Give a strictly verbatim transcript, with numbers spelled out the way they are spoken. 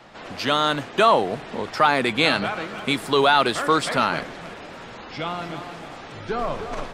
John Doe will try it again. He flew out his first time. John Doe.